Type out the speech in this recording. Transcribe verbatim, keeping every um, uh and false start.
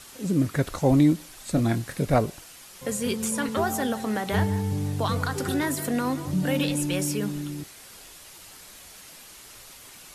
ዝምልከት ክኸውን እዩ ሰናይ ምክትታል እዚ እትሰምዕዎ ዘለኹም መደብ ብቋንቋ ትግርኛ ዝፍኖ ሬድዮ ኤስ ቢ ኤስ እዩ